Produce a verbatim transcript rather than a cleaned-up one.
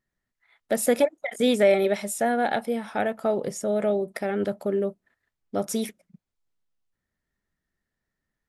بس كانت لذيذة يعني، بحسها بقى فيها حركة وإثارة والكلام ده كله، لطيف.